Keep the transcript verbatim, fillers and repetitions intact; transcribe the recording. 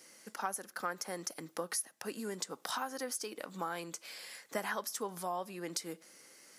positive content and books that put you into a positive state of mind that helps to evolve you into